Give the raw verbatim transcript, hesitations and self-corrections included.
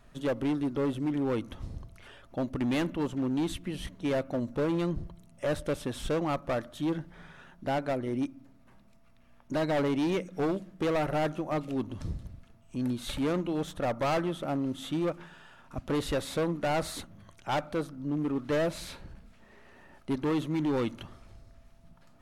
de abril de dois mil e oito. Cumprimento os munícipes que acompanham esta sessão a partir da galeria, da galeria ou pela rádio Agudo. Iniciando os trabalhos, anuncio a apreciação das atas número dez de dois mil e oito.